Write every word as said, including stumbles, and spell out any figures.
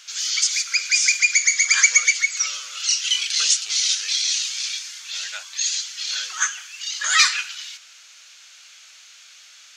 Agora aqui tá muito mais quente daí. É verdade. E aí, dá assim.